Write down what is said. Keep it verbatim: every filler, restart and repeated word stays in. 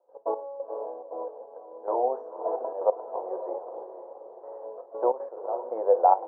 Those who never become museums. So should not be the last.